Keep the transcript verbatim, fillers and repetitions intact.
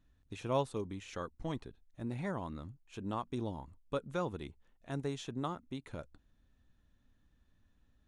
They should also be sharp-pointed, and the hair on them should not be long, but velvety, and they should not be cut.